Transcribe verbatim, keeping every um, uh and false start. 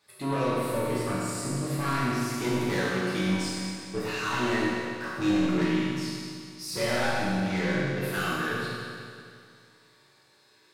Do a focus on simplifying skincare routines with high-end, clean ingredients. Sarah and Amir, the founders.